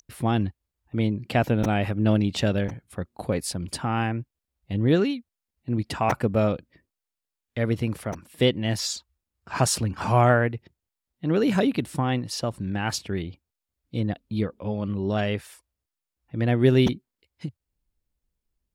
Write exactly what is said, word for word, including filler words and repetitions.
fun. I mean, Catherine and I have known each other for quite some time, and really, and we talk about everything from fitness, hustling hard, and really how you could find self-mastery in your own life. I mean, I really,